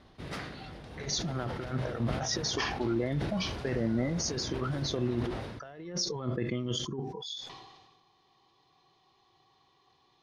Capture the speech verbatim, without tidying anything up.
Es una planta herbácea suculenta perenne, surgen solitarias o en pequeños grupos.